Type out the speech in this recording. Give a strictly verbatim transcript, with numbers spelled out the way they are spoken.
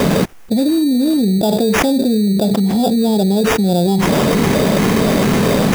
What do you mean? That there's something that can help me out emotionally or not?